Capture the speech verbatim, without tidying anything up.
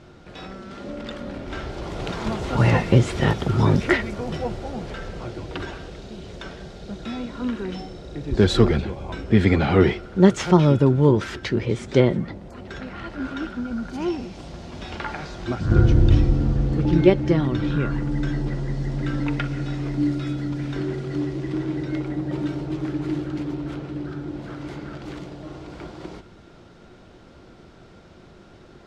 Where is that monk? They're Sogen, leaving in a hurry. Let's follow the wolf to his den. We haven't eaten in days. We can get down here.